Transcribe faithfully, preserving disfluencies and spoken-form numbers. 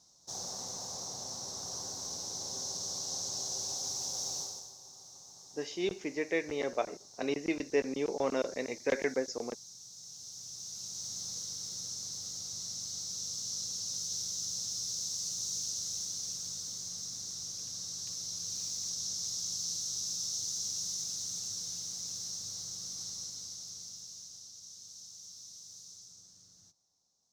The sheep fidgeted nearby, uneasy with their new owner and excited by so much.